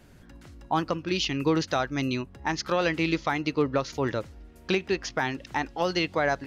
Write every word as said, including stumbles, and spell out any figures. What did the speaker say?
On completion, go to Start menu and scroll until you find the code blocks folder. Click to expand and all the required applications